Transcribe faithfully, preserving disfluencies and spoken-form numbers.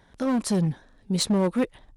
Thornton, Miss Margaret.